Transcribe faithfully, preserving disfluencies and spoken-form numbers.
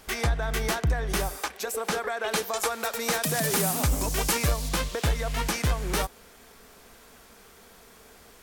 The other me I tell ya, just love your brother live as one that me I tell ya. Go put it on, better you put it on ya.